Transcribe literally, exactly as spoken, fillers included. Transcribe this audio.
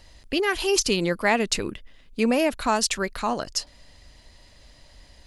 Be not hasty in your gratitude. You may have cause to recall it.